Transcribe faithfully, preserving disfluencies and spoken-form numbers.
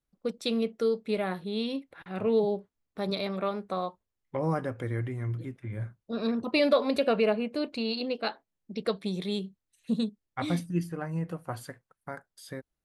kucing itu birahi, baru banyak yang rontok. Oh, ada periodenya begitu ya. Mm-mm. Tapi untuk mencegah birahi itu di ini Kak, dikebiri. Apa sih istilahnya itu? Vasek, vaksin.